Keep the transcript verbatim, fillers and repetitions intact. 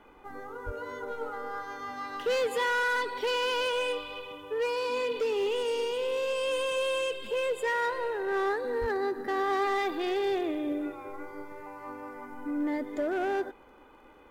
खिजा खे वेंदी खिजा का है न तो